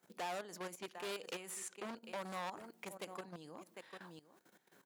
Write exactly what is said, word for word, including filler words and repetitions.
les voy a decir que es un honor que esté conmigo.